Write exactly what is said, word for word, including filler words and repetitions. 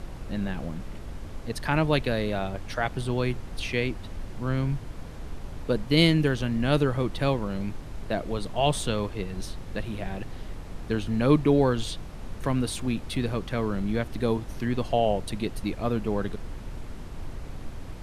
in that one. It's kind of like a uh, trapezoid-shaped room. But then there's another hotel room that was also his, that he had. There's no doors from the suite to the hotel room. You have to go through the hall to get to the other door to go